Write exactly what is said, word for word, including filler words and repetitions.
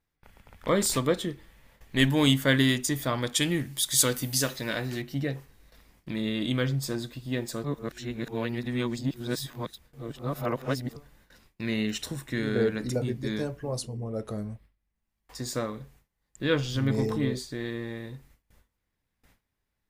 Ouais, ils se sont battus. Mais bon, il fallait, tu sais, faire un match nul. Parce que ça aurait été bizarre qu'il y en ait un qui gagne. Mais imagine si Sasuke qui gagne, ça aurait été. Mais je trouve Il, que a- la il avait technique pété de. un plomb à ce moment-là quand même. C'est ça, ouais. D'ailleurs, j'ai jamais Mais compris. C'est.